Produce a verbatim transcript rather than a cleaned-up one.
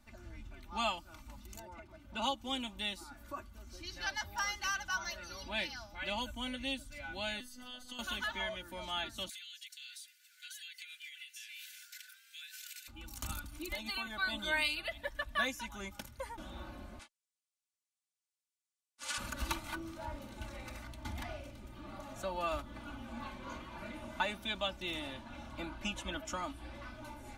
Well, the whole point of this... She's gonna find out about my email. Wait, the whole point of this was a social experiment for my sociology class. That's why I came up here today. But you just did it for a grade. Basically. So, uh, how you feel about the impeachment of Trump?